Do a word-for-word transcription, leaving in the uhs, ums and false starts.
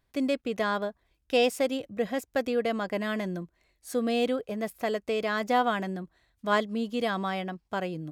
ത്തിന്റെ പിതാവ് കേസരി ബൃഹസ്പതിയുടെ മകനാണെന്നും സുമേരു എന്ന സ്ഥലത്തെ രാജാവാണെന്നും വാൽമീകി രാമായണം പറയുന്നു.